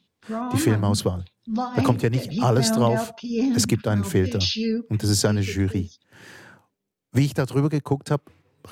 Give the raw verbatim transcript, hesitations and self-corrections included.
die Filmauswahl. Da kommt ja nicht alles drauf, es gibt einen Filter und das ist eine Jury. Wie ich da drüber geguckt habe,